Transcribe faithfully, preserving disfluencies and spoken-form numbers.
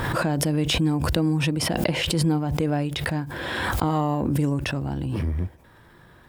Chádza väčšinou k tomu, že by sa ešte znova tie vajíčka uh, vylučovali. Mm-hmm.